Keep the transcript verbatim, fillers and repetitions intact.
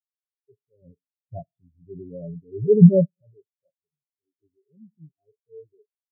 just uh, captions a little while ago. What about other supplements? Is there anything out there that